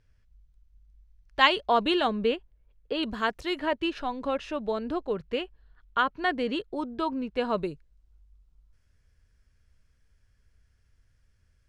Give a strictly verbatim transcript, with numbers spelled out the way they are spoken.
তাই অবিলম্বে এই ভ্রাতৃঘাতী সংঘর্ষ বন্ধ করতে আপনাদেরই উদ্যোগ নিতে হবে।